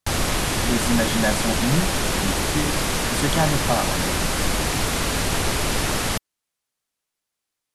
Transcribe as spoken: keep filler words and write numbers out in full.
Les imaginations unies, dit-il, ne se calment pas en elle.